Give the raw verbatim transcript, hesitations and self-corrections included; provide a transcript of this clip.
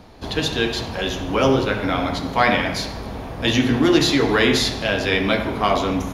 Statistics as well as economics and finance, as you can really see a race as a microcosm